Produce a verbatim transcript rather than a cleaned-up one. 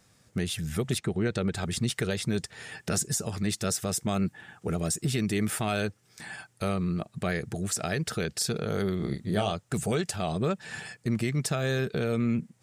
mich wirklich gerührt. Damit habe ich nicht gerechnet. Das ist auch nicht das, was man oder was ich in dem Fall ähm, bei Berufseintritt äh, ja gewollt habe. Im Gegenteil, ähm,